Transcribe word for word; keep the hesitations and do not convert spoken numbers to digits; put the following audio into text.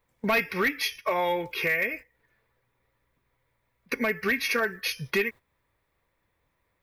My breach... Okay. My breach charge didn't...